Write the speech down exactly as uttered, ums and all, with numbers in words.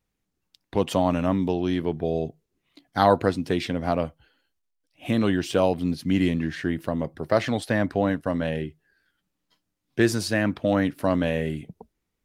puts on an unbelievable hour presentation of how to handle yourselves in this media industry from a professional standpoint, from a business standpoint, from a